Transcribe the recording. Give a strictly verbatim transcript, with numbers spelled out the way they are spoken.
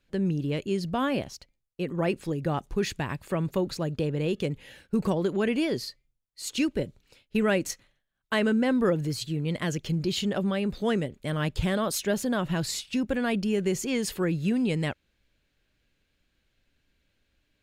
the media is biased. It rightfully got pushback from folks like David Akin, who called it what it is, stupid. He writes, I'm a member of this union as a condition of my employment, and I cannot stress enough how stupid an idea this is for a union that